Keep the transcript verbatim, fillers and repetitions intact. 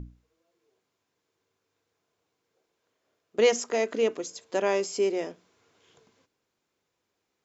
брестская крепость вторая серия